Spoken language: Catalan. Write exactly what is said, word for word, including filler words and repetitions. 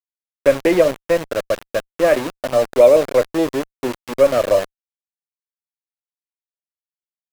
També hi ha un centre penitenciari en el qual els reclusos cultiven arròs.